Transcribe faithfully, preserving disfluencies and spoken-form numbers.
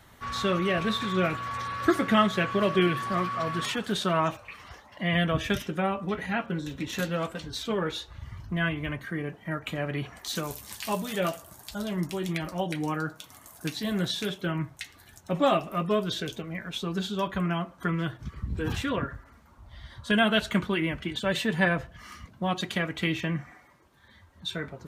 So yeah, this is a proof of concept. What I'll do is I'll, I'll just shut this off, and I'll shut the valve. What happens is if you shut it off at the source, now you're going to create an air cavity. So I'll bleed out, other than bleeding out all the water that's in the system above, above the system here. So this is all coming out from the, the chiller. So now that's completely empty. So I should have lots of cavitation. Sorry about the